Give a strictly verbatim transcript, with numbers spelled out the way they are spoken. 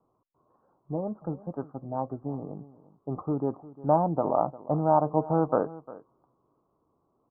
Names considered for the magazine included Mandala and Radical Pervert.